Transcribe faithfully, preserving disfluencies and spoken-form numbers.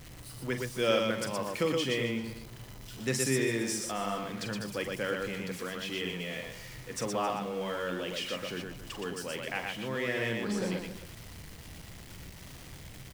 with the mental health coaching, this is, um, in terms of like therapy and differentiating it, it's a lot more like structured towards like action oriented. We're setting